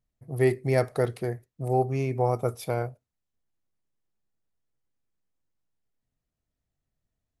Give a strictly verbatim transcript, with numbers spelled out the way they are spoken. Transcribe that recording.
वेक me up करके, वो भी बहुत अच्छा है।